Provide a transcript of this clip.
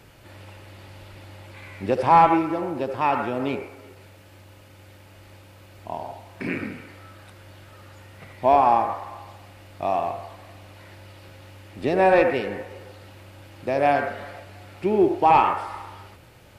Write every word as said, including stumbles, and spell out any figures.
यथा बीजं यथा जोनि uh, for uh, generating, there are two parts.